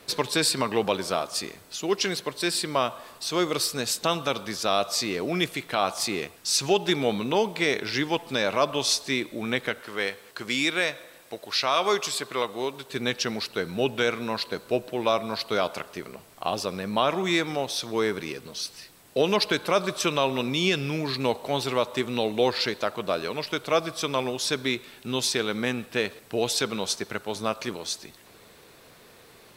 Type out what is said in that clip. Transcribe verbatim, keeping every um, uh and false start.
s procesima globalizacije, suočeni s procesima svojevrsne standardizacije, unifikacije, svodimo mnoge životne radosti u nekakve kvire, pokušavajući se prilagoditi nečemu što je moderno, što je popularno, što je atraktivno, a zanemarujemo svoje vrijednosti. Ono što je tradicionalno nije nužno konzervativno, loše i tako dalje. Ono što je tradicionalno u sebi nosi elemente posebnosti, prepoznatljivosti.